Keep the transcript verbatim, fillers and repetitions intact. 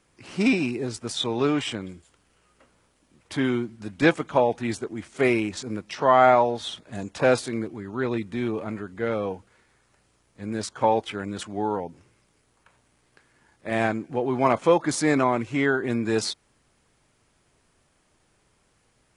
He is the solution to the difficulties that we face and the trials and testing that we really do undergo in this culture, in this world. And what we want to focus in on here in this